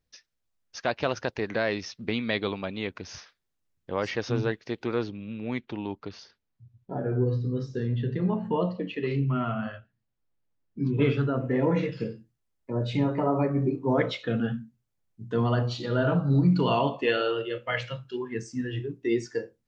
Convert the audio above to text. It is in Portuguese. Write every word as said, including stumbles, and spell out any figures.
Aquelas catedrais bem megalomaníacas. Eu acho essas Sim. arquiteturas muito loucas. Cara, eu gosto bastante. Eu tenho uma foto que eu tirei em uma igreja da Bélgica. Ela tinha aquela vibe bem gótica, né? Então ela, ti- ela era muito alta e a, e a parte da torre, assim, era gigantesca.